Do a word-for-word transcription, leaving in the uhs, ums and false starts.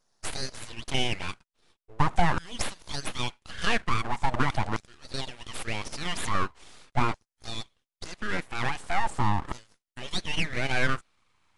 saves the recording. But there are some things that happen within working with the other one of last year, so that the people who follow cell phone is really getting rid of